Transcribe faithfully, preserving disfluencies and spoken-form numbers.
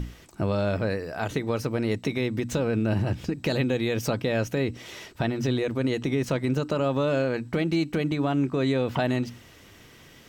अब आर्थिक वर्ष पनि यत्तिकै बित्छ क्यालेन्डर इयर सके जस्तै फाइनेन्सियल इयर पनि यत्तिकै सकिन्छ। तर अब ट्वेन्टी ट्वेन्टी वानको यो फाइनेन्स